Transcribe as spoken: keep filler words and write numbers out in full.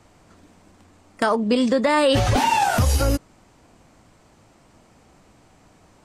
Kaog bildo day.